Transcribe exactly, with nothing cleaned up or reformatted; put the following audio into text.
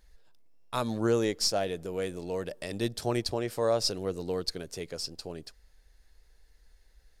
I'm really excited the way the Lord ended twenty twenty for us and where the Lord's going to take us in twenty twenty.